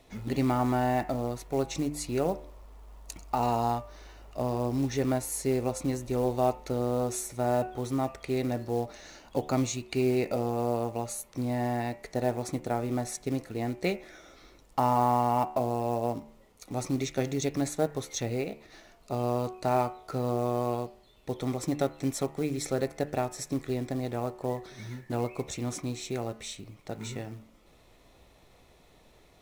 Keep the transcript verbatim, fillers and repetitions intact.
kdy máme společný cíl a můžeme si vlastně sdělovat své poznatky nebo okamžiky, vlastně, které vlastně trávíme s těmi klienty. A vlastně, když každý řekne své postřehy, tak potom vlastně ta, ten celkový výsledek té práce s tím klientem je daleko, mm-hmm. daleko přínosnější a lepší. Takže... Mm-hmm.